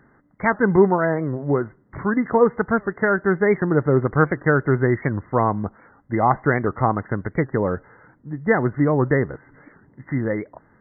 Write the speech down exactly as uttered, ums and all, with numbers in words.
Captain Boomerang was pretty close to perfect characterization, but if there was a perfect characterization from the Ostrander comics in particular, yeah, it was Viola Davis. She's a